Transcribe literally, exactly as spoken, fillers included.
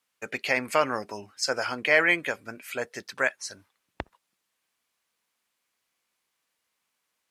It became vulnerable, so the Hungarian government fled to Debrecen.